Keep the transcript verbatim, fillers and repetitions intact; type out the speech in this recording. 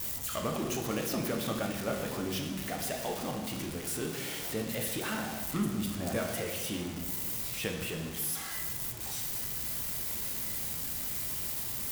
Aber gut, zur Verletzung, wir haben es noch gar nicht gesagt, bei Collision gab es ja auch noch einen Titelwechsel, denn F T R hm, nicht mehr ja. Tag Team Champions.